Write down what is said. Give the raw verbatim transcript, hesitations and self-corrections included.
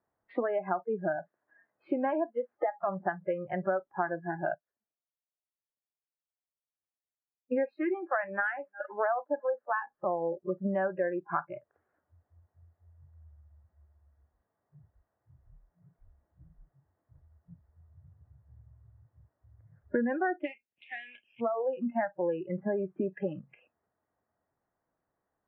actually a healthy hoof. She may have just stepped on something and broke part of her hoof. You're shooting for a nice, relatively flat sole with no dirty pockets. Remember to trim slowly and carefully until you see pink.